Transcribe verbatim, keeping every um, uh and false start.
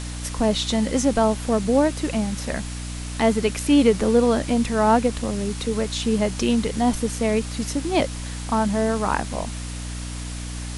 This question Isabelle forbore to answer, as it exceeded the little interrogatory to which she had deemed it necessary to submit on her arrival.